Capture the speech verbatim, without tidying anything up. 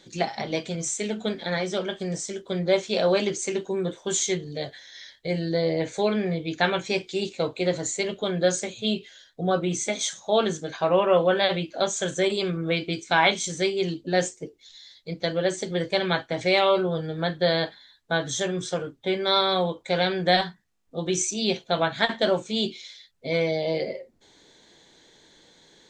لا، لكن السيليكون انا عايزه اقول لك ان السيليكون ده في قوالب سيليكون بتخش ال- الفرن بيتعمل فيها الكيكه وكده، فالسيليكون ده صحي وما بيسحش خالص بالحراره ولا بيتاثر، زي ما بي- بيتفاعلش زي البلاستيك. انت البلاستيك بتتكلم على التفاعل وان الماده بعد شر مسرطنه والكلام ده، وبيسيح طبعا حتى لو في آه،